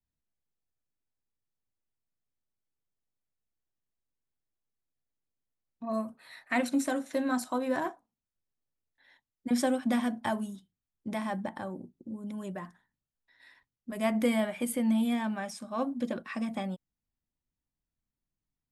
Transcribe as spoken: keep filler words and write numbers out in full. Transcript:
اه، عارف نفسي اروح فين مع صحابي بقى؟ نفسي اروح دهب قوي. دهب بقى و- ونويبع. بجد بحس ان هي مع الصحاب بتبقى حاجة تانية.